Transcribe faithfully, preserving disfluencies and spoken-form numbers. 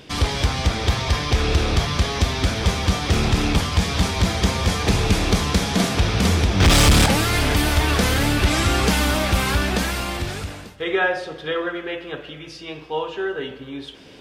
Hey guys, so today we're going to be making a P V C enclosure that you can use